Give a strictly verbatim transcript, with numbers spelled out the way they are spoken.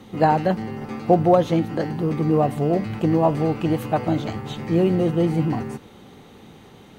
Gada roubou a gente do, do meu avô, porque meu avô queria ficar com a gente, eu e meus dois irmãos.